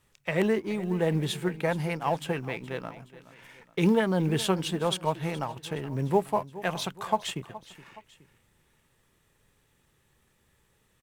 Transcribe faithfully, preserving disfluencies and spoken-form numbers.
Alle E U-lande vil selvfølgelig gerne have en aftale med englænderne. Englænderne vil sådan set også godt have en aftale, men hvorfor er der så koks i det?